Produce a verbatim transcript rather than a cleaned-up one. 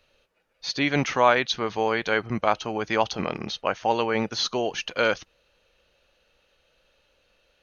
Stephen tried to avoid open battle with the Ottomans by following the Scorched Earth.